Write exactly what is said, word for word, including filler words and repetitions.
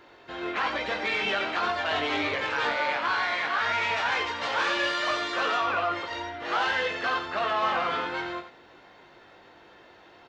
Happy to be your company. Hi, hi, hi, hi. Hi, Coca-Cola. Hi, Coca-Cola.